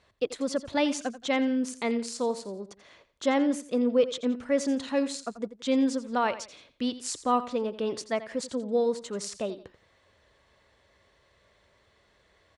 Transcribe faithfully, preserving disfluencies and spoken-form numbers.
It was a place of gems ensorcelled, gems in which imprisoned hosts of the jinns of light beat sparkling against their crystal walls to escape.